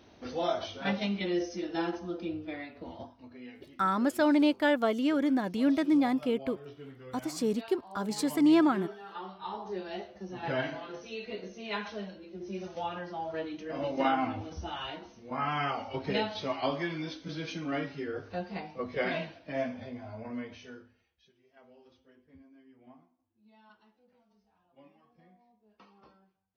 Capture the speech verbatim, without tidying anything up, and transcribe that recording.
ആമസോണിനേക്കാൾ വലിയ ഒരു നദിയുണ്ടെന്ന് ഞാൻ കേട്ടു. അത് ശരിക്കും അവിശ്വസനീയമാണ്.